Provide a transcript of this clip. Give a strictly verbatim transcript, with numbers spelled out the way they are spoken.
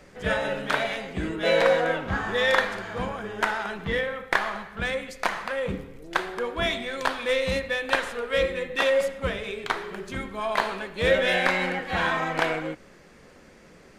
Gentlemen, you better mind. You're going around here from place to place. The way you live and it's a really disgrace, but you gonna give it.